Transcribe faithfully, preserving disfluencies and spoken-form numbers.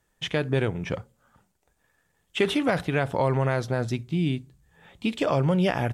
کرد بره اونجا. چرچیل وقتی رفت آلمان از نزدیک دید، دید که آلمان یه